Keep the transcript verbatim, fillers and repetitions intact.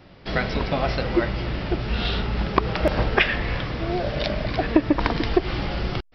Pretzel toss at work.